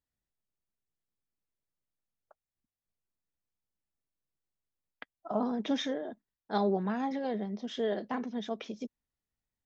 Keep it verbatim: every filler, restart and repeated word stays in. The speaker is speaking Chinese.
呃，就是，呃，我妈这个人就是大部分时候脾气。